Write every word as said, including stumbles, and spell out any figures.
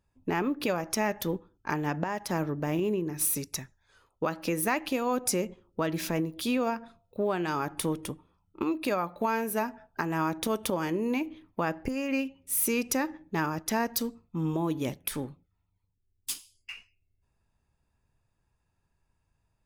na mke wa tatu ana bata arobaini na sita. Wake zake wote walifanikiwa kuwa na watoto. Mke wa kwanza ana watoto wanne, wa pili sita na watatu mmoja tu.